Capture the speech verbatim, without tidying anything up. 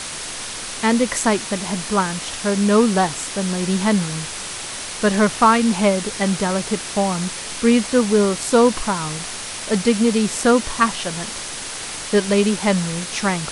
And excitement had blanched her no less than Lady Henry. But her fine head and delicate form breathed a will so proud, a dignity so passionate, that Lady Henry shrank